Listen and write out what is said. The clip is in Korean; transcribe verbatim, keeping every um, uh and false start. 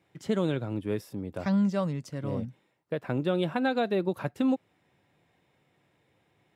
일체론을 강조했습니다. 당정 일체론. 네. 그러니까 당정이 하나가 되고 같은 목